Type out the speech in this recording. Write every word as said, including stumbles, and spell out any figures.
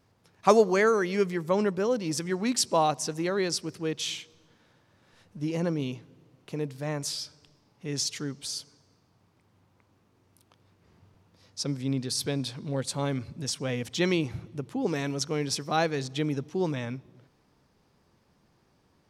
How aware are you of your vulnerabilities, of your weak spots, of the areas with which the enemy can advance his troops? Some of you need to spend more time this way. If Jimmy the Pool Man was going to survive as Jimmy the Pool Man,